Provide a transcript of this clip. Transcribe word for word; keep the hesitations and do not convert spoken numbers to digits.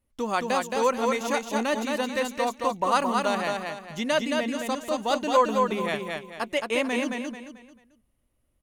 ਤੁਹਾਡਾ ਸਟੋਰ ਹਮੇਸ਼ਾ ਉਨ੍ਹਾਂ ਚੀਜ਼ਾਂ ਦੇ ਸਟਾਕ ਤੋਂ ਬਾਹਰ ਹੁੰਦਾ ਹੈ ਜਿਨ੍ਹਾਂ ਦੀ ਮੈਨੂੰ ਸਭ ਤੋਂ ਵੱਧ ਲੋੜ ਹੁੰਦੀ ਹੈ ਅਤੇ ਇਹ ਮੈਨੂੰ